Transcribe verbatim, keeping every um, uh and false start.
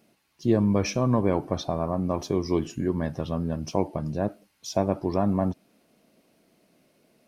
Qui amb això no veu passar davant dels seus ulls llumetes amb llençol penjat, s'ha de posar en mans de Déu.